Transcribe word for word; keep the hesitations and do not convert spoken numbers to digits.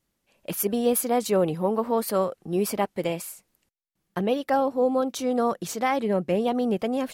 エスビーエス ラジオ日本語放送ニュースラップです。アメリカを訪問中のイスラエルのベンヤミン・ネタニヤフ